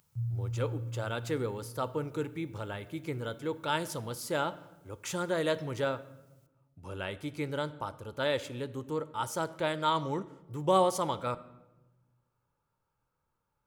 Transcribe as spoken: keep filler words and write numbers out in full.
म्हज्या उपचाराचें वेवस्थापन करपी भलायकी केंद्रांतल्यो कांय समस्या लक्षांत आयल्यात म्हज्या. भलायकी केंद्रांत पात्रताय आशिल्ले दोतोर आसात काय ना म्हूण दुबाव आसा म्हाका.